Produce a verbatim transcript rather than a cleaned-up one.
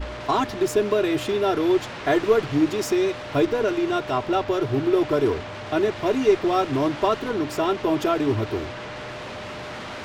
આઠ ડિસેમ્બર એંશીના રોજ એડવર્ડ હ્યુજીસે હૈદર અલીના કાફલા પર હુમલો કર્યો અને ફરી એકવાર નોંધપાત્ર નુકસાન પહોંચાડ્યું હતું.